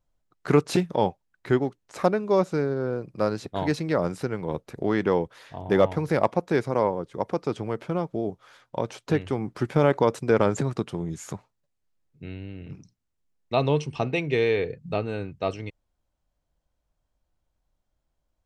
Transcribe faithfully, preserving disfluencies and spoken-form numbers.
그렇지? 어. 결국 사는 것은 나는 시- 크게 어, 신경 안 쓰는 것 같아. 오히려 내가 어, 평생 아파트에 살아가지고 아파트가 정말 편하고 어, 주택 음, 좀 불편할 것 같은데라는 생각도 좀 있어. 음. 음. 난 너 좀 반대인 게 나는 나중에